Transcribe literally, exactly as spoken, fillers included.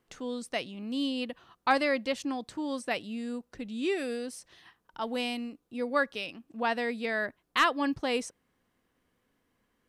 tools that you need? Are there additional tools that you could use uh, when you're working, whether you're at one place